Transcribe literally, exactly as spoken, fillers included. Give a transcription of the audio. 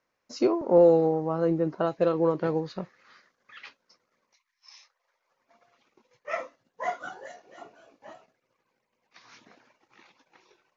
¿O vas a intentar hacer alguna otra cosa?